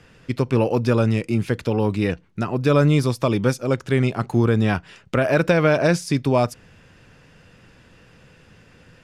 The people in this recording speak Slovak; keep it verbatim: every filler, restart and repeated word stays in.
Vytopilo oddelenie infektológie. Na oddelení zostali bez elektriny a kúrenia. Pre er té vé es situácia